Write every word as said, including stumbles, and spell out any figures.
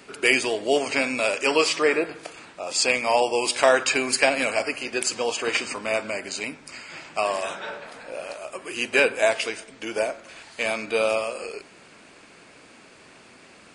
Basil Wolverton uh, illustrated, uh, saying all those cartoons. Kind of, you know, I think he did some illustrations for Mad Magazine. Uh, uh, he did actually do that, and uh,